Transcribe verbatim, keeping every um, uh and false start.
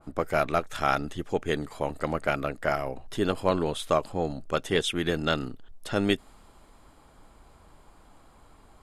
ประกาศหลักฐานที่พบเห็นของกรรมการดังกล่าวที่นครหลวงสตอกโฮล์มประเทศสวีเดนนั้นท่านมิ